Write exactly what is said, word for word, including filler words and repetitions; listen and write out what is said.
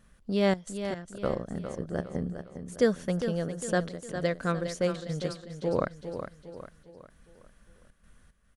Yes, yes, capital, answered Letton, still thinking of the subject of their conversation just before.